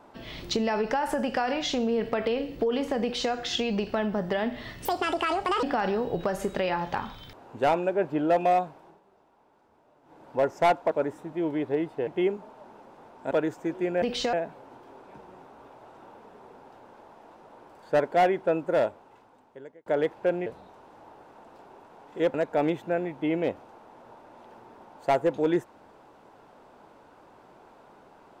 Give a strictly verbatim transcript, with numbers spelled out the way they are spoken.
जिला विकास अधिकारी श्री मिहिर पटेल, पोलीस अधीक्षक श्री दीपन भद्रन सहित अधिकारीओ उपस्थित रह्या हता। जामनगर जिल्ला में वरसाद परिस्थिति उभी थई छे। टीम परिस्थिति ने सरकारी तंत्र एटले के कलेक्टर नी ए कमिश्नर नी टीमे साथे पोलीस